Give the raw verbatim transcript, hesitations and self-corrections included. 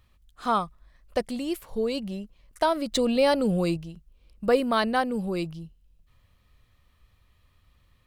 ਹਾਂ ਤਕਲੀਫ਼ ਹੋਏਗੀ ਤਾਂ ਵਿਚੋਲਿਆਂ ਨੂੰ ਹੋਏਗੀ, ਬੇਈਮਾਨਾਂ ਨੂੰ ਹੋਏਗੀ।